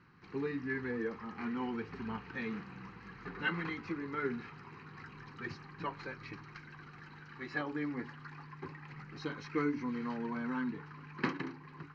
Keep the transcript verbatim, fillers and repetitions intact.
Believe you me, I, I know this to my pain. Then we need to remove this top section. It's held in with a set of screws running all the way around it.